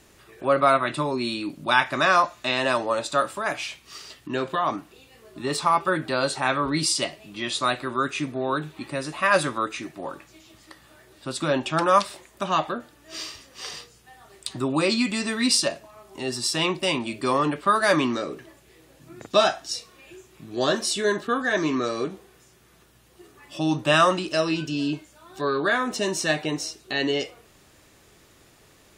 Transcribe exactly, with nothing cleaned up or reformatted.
What about if I totally whack them out and I want to start fresh? No problem. This hopper does have a reset, just like a Virtue board, because it has a Virtue board. So let's go ahead and turn off the hopper. The way you do the reset is the same thing. You go into programming mode. But once you're in programming mode, hold down the L E D for around ten seconds and it